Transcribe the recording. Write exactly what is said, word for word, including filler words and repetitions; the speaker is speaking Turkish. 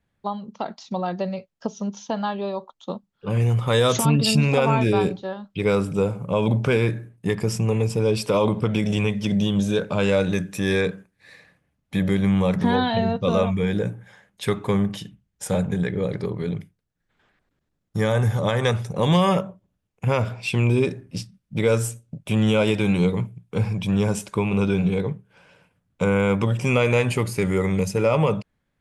olan tartışmalarda hani kasıntı senaryo yoktu. Aynen Şu hayatın an günümüzde var içindendi bence. biraz da. Avrupa yakasında mesela işte Avrupa Birliği'ne girdiğimizi hayal ettiği bir bölüm vardı. Ha, Volkan evet, evet. falan böyle. Çok komik sahneleri vardı o bölüm. Yani aynen ama ha şimdi işte biraz dünyaya dönüyorum. Dünya sitcomuna dönüyorum. Ee, Brooklyn Nine-Nine'i çok seviyorum mesela ama